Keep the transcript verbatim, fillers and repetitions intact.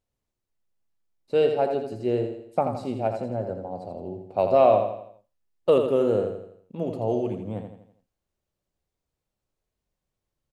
所以他就直接放弃他现在的茅草屋，跑到二哥的木头屋里面。